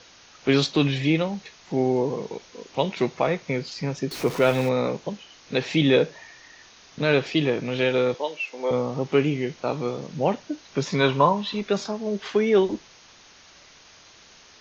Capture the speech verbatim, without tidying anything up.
Depois eles todos viram, tipo, pronto, o pai, que tinha sido para pegar numa, pronto, na filha, não era filha, mas era, pronto, uma rapariga que estava morta, tipo assim nas mãos, e pensavam que foi ele.